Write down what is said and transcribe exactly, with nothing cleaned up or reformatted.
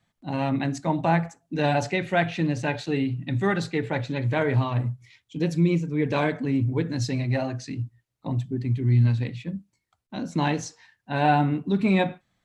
um, and it's compact, the escape fraction is actually, inverted escape fraction is like very high. So this means that we are directly witnessing a galaxy contributing to reionization. That's nice. Um, looking at